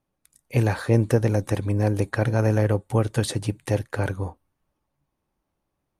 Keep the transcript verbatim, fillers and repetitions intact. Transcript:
El agente de la terminal de carga del aeropuerto es Egypter Cargo.